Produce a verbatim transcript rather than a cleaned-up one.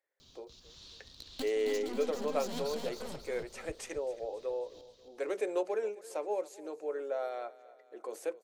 eh, y otros no tanto, y hay cosas que derechamente no, no, de repente no por el sabor, sino por la, el concepto